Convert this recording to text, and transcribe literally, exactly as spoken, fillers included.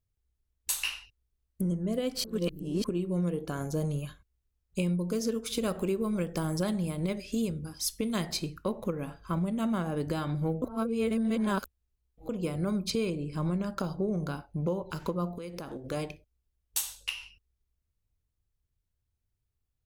Nimere ki kuriibwa omuri Tanzania? Emboga ezirikukira kuriibwa omuri Tanzania n'ebihimba, spinach, okra hamwe n'amababi ga muhogo kurya n'omuceeri hamwe n'akahunga bo aku bakweta ugali.